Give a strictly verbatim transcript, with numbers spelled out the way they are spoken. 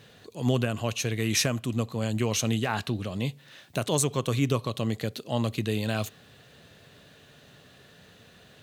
a modern hadseregei sem tudnak olyan gyorsan így átugrani. Tehát azokat a hidakat, amiket annak idején el